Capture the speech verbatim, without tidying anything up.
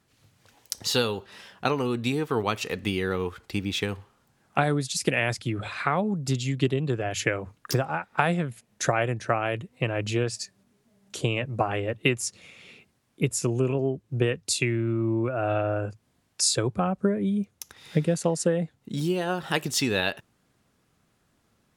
So, I don't know, do you ever watch Ed the Arrow T V show? I was just going to ask you, how did you get into that show? Because I, I have tried and tried, and I just can't buy it. It's it's a little bit too uh, soap opera-y, I guess I'll say. Yeah, I can see that.